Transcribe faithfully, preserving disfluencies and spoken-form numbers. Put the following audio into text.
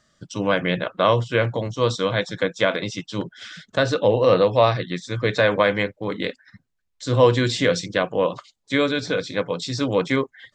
住外面的。然后虽然工作的时候还是跟家人一起住，但是偶尔的话也是会在外面过夜。之后就去了新加坡了，最后就去了新加坡。其实我就